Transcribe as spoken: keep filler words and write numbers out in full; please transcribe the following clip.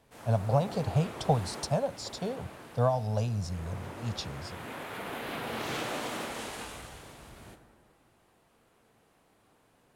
And a blanket hate towards tenants, too. They're all lazy and leeches.